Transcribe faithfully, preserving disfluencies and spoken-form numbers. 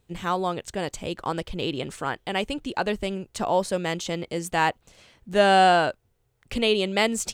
and how long it's going to take on the Canadian front. And I think the other thing to also mention is that the Canadian men's